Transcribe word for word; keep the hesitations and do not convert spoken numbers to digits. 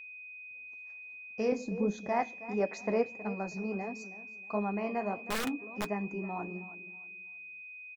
És buscat i extret en les mines com a mena de plom i d'antimoni.